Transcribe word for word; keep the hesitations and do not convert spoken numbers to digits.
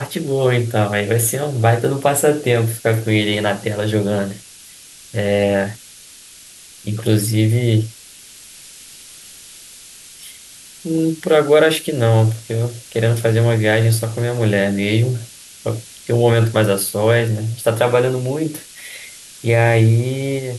Parte boa, então. Aí vai ser um baita do passatempo ficar com ele aí na tela jogando. É, inclusive, hum, por agora acho que não, porque eu querendo fazer uma viagem só com a minha mulher mesmo, pra ter um momento mais a sós, né? A gente tá trabalhando muito, e aí